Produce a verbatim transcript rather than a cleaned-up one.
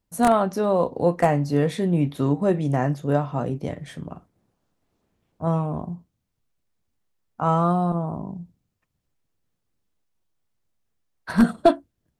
像就我感觉是女足会比男足要好一点，是吗？嗯，哦，